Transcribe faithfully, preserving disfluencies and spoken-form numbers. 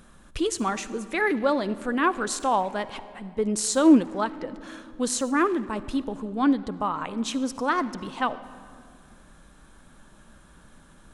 Peasemarsh was very willing, for now her stall, that had been so neglected, was surrounded by people who wanted to buy, and she was glad to be helped.